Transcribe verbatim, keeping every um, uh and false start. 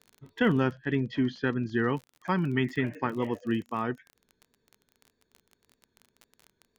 Turn left heading two seven zero. Climb and maintain flight level three five.